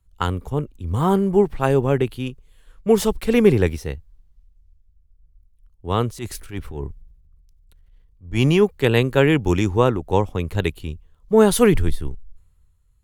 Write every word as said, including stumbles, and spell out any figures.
আনখন ইমানবোৰ ফ্লাইঅ'ভাৰ দেখি মোৰ চব খেলিমেলি লাগিছে। এক ছয় তিনি চাৰি বিনিয়োগ কেলেংকাৰিৰ বলি হোৱা লোকৰ সংখ্যা দেখি মই আচৰিত হৈছোঁ।